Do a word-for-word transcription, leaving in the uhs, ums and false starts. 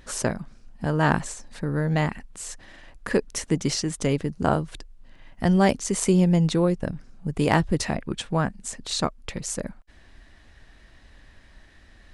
So, alas for romance, cooked the dishes David loved, and liked to see him enjoy them with the appetite which once had shocked her so.